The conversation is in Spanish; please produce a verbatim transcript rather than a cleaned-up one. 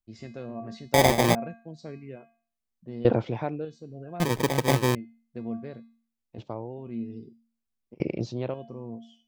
Y siento, me siento ahora con la responsabilidad de reflejarlo eso en los demás, de tratar de devolver el favor y de eh, enseñar a otros